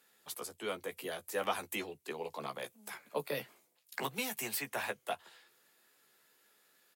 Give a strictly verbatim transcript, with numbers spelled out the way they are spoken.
vasta se työntekijä, että siellä vähän tihutti ulkona vettä. Okei. Okay. Mutta mietin sitä, että